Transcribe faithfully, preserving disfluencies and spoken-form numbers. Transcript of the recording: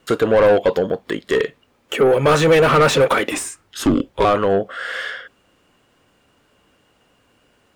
させてもらおうかと思っていて。今日は真面目な話の回です。そう。あの、